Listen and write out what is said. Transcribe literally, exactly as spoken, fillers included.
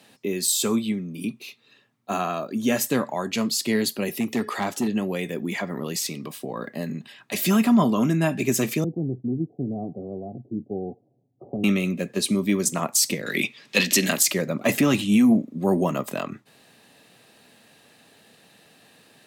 is so unique. Uh, yes, there are jump scares, but I think they're crafted in a way that we haven't really seen before. And I feel like I'm alone in that because I feel like when this movie came out, there were a lot of people claiming that this movie was not scary, that it did not scare them. I feel like you were one of them.